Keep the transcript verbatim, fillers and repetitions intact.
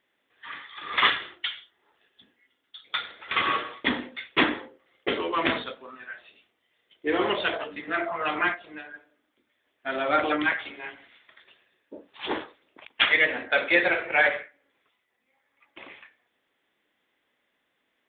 Lo vamos a poner así. Y vamos a continuar con la máquina, a lavar la máquina. Miren, hasta piedras trae.